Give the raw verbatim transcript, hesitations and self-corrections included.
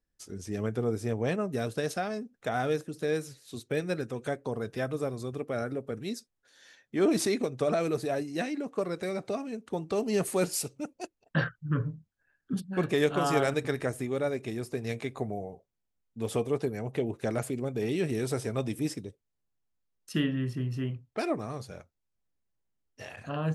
Sencillamente nos decían, bueno, ya ustedes saben, cada vez que ustedes suspenden, le toca corretearnos a nosotros para darle los permisos. Y uy, sí, con toda la velocidad, y ahí los correteo a toda mi- con todo mi esfuerzo. Porque ellos consideran Ah, de que el castigo era de que ellos tenían que, como nosotros teníamos que buscar las firmas de ellos y ellos hacían los difíciles. sí, sí, sí, sí. Pero no, o sea, eh, Ah,